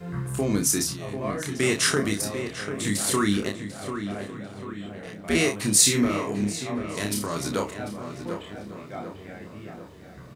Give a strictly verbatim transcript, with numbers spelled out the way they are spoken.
performance this year be attributed to three, be it consumer or enterprise adoption.